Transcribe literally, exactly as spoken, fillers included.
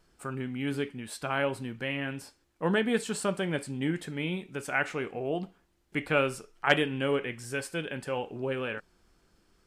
for new music, new styles, new bands. Or maybe it's just something that's new to me that's actually old because I didn't know it existed until way later.